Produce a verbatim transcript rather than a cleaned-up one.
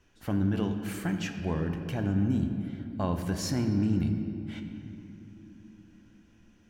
from the Middle French word calomnie of the same meaning.